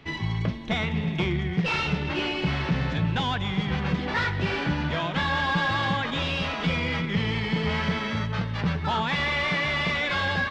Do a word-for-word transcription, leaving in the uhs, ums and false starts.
Can do, can do, and not do, not do, you're all you do. Oh,